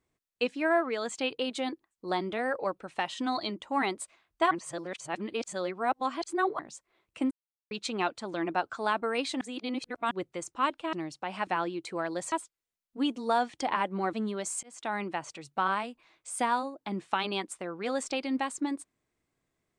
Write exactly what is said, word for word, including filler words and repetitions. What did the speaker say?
If you're a real estate agent, lender, or professional in Torrance, that's consider reaching out to learn about collaborations with this podcast by have value to our listeners. We'd love to add more when you assist our investors buy, sell, and finance their real estate investments.